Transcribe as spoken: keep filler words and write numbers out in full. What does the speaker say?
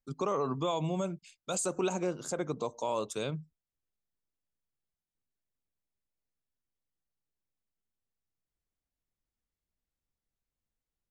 الكره الاوروبيه عموما بس كل حاجه خارج التوقعات، فاهم.